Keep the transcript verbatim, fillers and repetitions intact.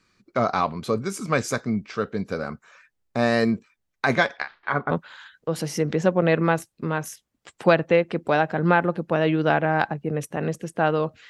uh, album. So this is my second trip into them. And I got... I, I, o sea, si se empieza a poner más, más fuerte, que pueda calmarlo, que pueda ayudar a, a quien está en este estado